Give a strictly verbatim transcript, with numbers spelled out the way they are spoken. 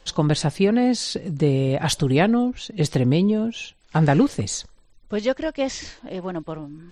conversaciones de asturianos, extremeños, andaluces. Pues yo creo que es, eh, bueno, por